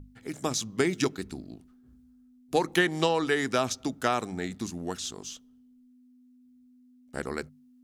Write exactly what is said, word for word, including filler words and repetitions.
es más bello que tú. ¿Por qué no le das tu carne y tus huesos? Pero le